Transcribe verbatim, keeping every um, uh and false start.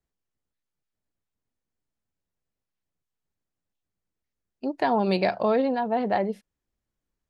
Então, amiga, hoje, na verdade,